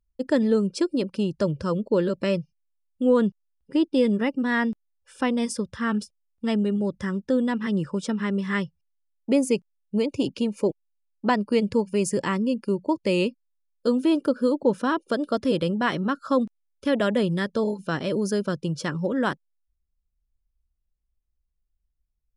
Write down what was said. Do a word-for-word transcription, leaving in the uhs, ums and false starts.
cần lương trước nhiệm kỳ tổng thống của Le Pen. Nguồn: Gideon Rechman, Financial Times, ngày mười một tháng tư năm hai nghìn không trăm hai mươi hai. Biên dịch: Nguyễn Thị Kim Phụng. Bản quyền thuộc về dự án nghiên cứu quốc tế. Ứng viên cực hữu của Pháp vẫn có thể đánh bại Macron, theo đó đẩy NATO và e u rơi vào tình trạng hỗn loạn.